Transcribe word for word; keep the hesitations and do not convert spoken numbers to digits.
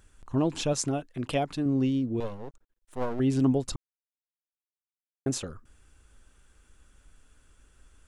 Colonel Chestnut and Captain Lee will, for a reasonable time, answer.